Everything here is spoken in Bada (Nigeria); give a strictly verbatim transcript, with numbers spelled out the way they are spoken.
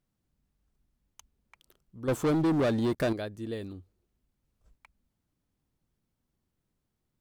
Blofuem be lua liekang ga di lenu.